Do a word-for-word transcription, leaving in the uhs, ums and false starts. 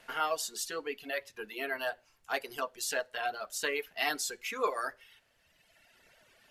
house and still be connected to the internet, I can help you set that up safe and secure.